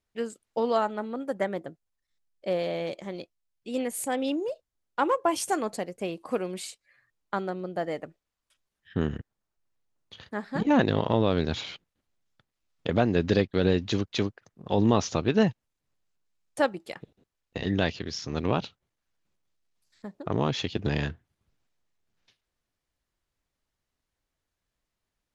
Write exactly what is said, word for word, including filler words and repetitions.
düz olu anlamında demedim. Ee, hani yine samimi ama baştan otoriteyi kurmuş anlamında dedim. Hmm. Aha. Yani o olabilir. Ya ben de direkt böyle cıvık cıvık olmaz tabii de. Tabii ki. İlla ki bir sınır var. Ama o şekilde yani.